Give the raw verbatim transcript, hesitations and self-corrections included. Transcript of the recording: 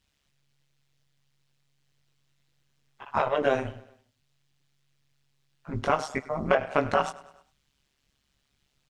Ah, ma dai, fantastico. Beh, fantastico.